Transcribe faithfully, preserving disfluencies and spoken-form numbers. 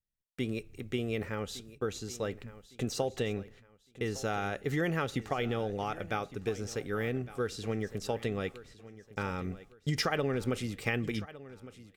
being being in-house versus like consulting is uh, if you're in-house, you probably know a lot about the business that you're in versus when you're consulting, like um, you try to learn as much as you can, but you